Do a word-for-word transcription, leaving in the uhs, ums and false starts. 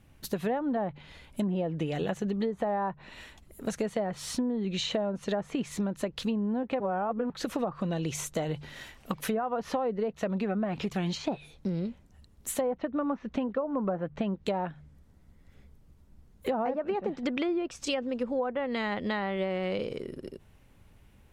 måste förändra en hel del. Alltså det blir så här, vad ska jag säga, smygkönsrasism. Att så här, kvinnor kan vara, men också få vara journalister. Och för jag var, sa ju direkt så här, men gud vad märkligt var en tjej. Mm. Så jag tror att man måste tänka om och bara så här, tänka... Ja, jag vet inte, det blir ju extremt mycket hårdare när... när